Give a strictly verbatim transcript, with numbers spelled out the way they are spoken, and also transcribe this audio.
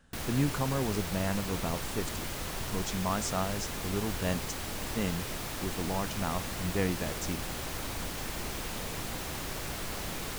The newcomer was a man of about fifty, approaching my size, a little bent, thin, with a large mouth and very bad teeth.